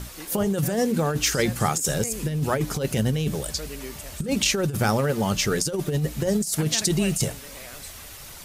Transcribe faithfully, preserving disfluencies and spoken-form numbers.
Find the Vanguard tray process, then right-click and enable it. Make sure the Valorant launcher is open, then switch to D T I P.